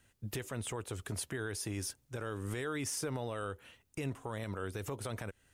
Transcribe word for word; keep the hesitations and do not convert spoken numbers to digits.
different sorts of conspiracies that are very similar in parameters. They focus on kind of